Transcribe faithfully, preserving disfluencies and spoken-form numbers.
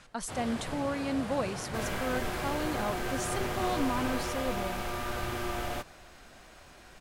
A stentorian voice was heard calling out the simple monosyllable.